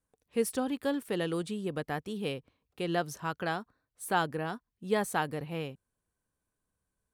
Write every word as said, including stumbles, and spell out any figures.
Historical philology یہ بتاتی ہے کہ لفظ ہاکڑہ ساگرا یا ساگر ہے ۔